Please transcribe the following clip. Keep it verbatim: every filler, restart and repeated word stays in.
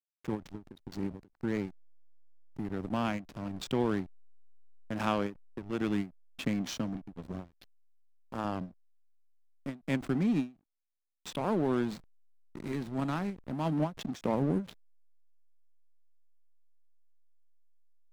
George Lucas was able to create Theater of the Mind, telling the story, and how it, it literally changed so many people's lives. Um, and, and for me, Star Wars is when I am I'm watching Star Wars,